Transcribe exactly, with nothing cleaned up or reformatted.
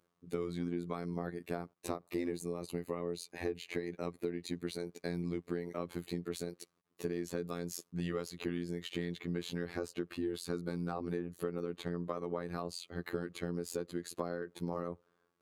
Those Ulus by market cap. Top gainers in the last twenty-four hours. Hedge trade up thirty-two percent and Loopring up fifteen percent. Today's headlines. The U S Securities and Exchange Commissioner Hester Peirce has been nominated for another term by the White House. Her current term is set to expire tomorrow.